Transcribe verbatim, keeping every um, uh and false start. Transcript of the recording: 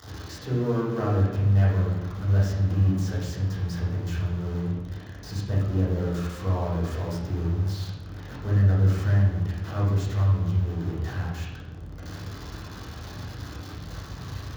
Still, your brother can never, unless indeed such symptoms have been shown early, suspect the other of fraud or false dealings, when another friend, however strongly he may be attached,